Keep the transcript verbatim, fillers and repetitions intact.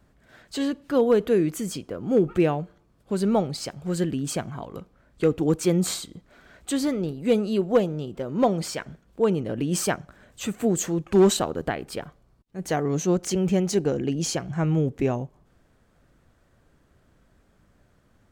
就是各位对于自己的目标或是梦想或是理想好了有多坚持，就是你愿意为你的梦想为你的理想去付出多少的代价。那假如说今天这个理想和目标